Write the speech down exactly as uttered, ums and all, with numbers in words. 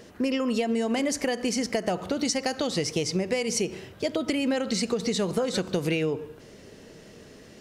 μιλούν για μειωμένες κρατήσεις κατά οκτώ τοις εκατό σε σχέση με πέρυσι για το τριήμερο της εικοστής ογδόης Οκτωβρίου.